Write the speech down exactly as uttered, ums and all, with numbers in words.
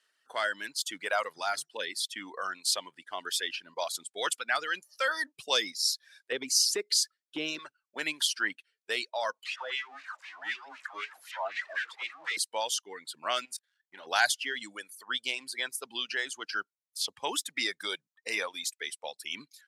requirements to get out of last place to earn some of the conversation in Boston sports, but now they're in third place. They have a six-game winning streak. They are playing really good, fun, entertaining baseball, scoring some runs. You know, last year you win three games against the Blue Jays, which are supposed to be a good A L East baseball team.